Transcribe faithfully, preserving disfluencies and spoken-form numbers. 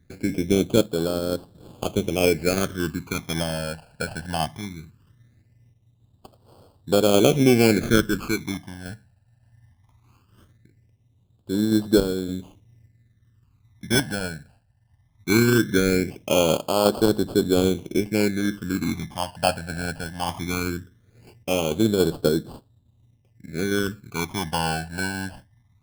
think they're going to cut the lies. I think a lot of jobs will be cut the lies. That's just my opinion. But uh, let's move on to championship weekend. These guys, good guys, good guys. Uh, our championship games. It's no need for me to even talk about the Virginia Monster game. Uh, we know the stakes. Yeah, go to a bowl, lose.